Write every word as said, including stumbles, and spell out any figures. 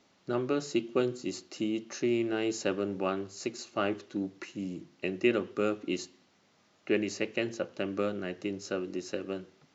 Number sequence IS T three nine seven one six five two P and Date of birth IS twenty second September nineteen seventy seven.